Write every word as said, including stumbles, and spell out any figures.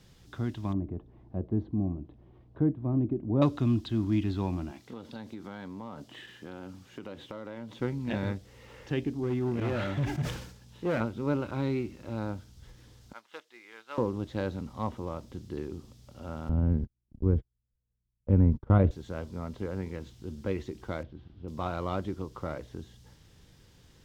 Kurt Vonnegut at this moment. Kurt Vonnegut, welcome to Reader's Almanac. Well, thank you very much. Uh, should I start answering? Yeah. Uh, Take it where you are. Yeah. yeah, well, I, uh, I'm fifty years old, which has an awful lot to do uh, with any crisis I've gone through. I think that's the basic crisis, the biological crisis.